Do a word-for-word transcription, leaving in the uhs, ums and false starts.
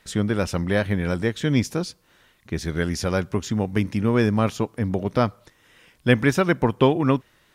de la Asamblea General de Accionistas, que se realizará el próximo veintinueve de marzo en Bogotá. La empresa reportó una